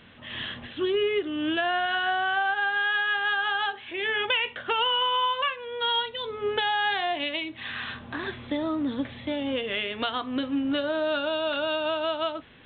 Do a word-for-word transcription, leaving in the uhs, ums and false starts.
Sweet love, hear me calling on your name. I feel the same, I'm in love.